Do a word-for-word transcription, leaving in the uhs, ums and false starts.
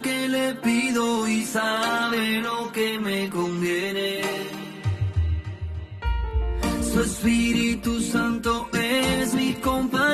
que le pido y sabe lo que me conviene. Su Espíritu Santo es mi compañero.